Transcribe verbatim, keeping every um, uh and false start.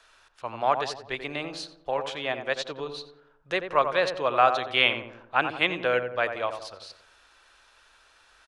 From modest beginnings, poultry and vegetables, they progressed to a larger game unhindered by the officers.